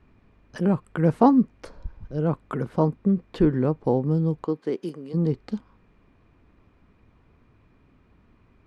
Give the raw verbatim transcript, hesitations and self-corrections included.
Raklefant. Raklefanten tulla på med noe til ingen nytte.